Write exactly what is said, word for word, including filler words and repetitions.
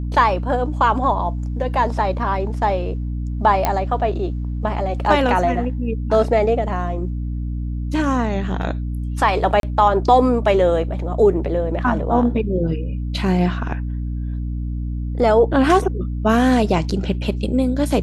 ใส่เพิ่มความหอมด้วยการใส่ไทม์ใส่ใบอะไรเข้าไปอีกใบอะไรไม่โรสแมรี่โรสแมรี่กับไทม์ใช่ค่ะใส่เราไปตอนต้มไปเลยหมายถึงว่าอุ่นไปเลยไหมคะหรือว่าต้มไปเลยใช่ค่ะแล้วถ้าสมมติว่าอยากกินเผ็ดๆนิดนึงก็ใส่